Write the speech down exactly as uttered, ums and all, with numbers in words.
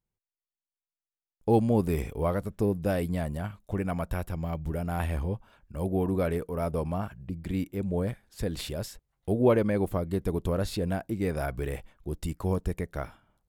Ũmũthĩ wagatatũ thaa inyanya kũrĩ na matata ma mbura na heho, noguo ũrugarĩ ũrathoma digrii ĩmwe Celsius. Ũguo arĩa megũbangĩte gũtwara ciana igethambĩre gũtikũhotekeka.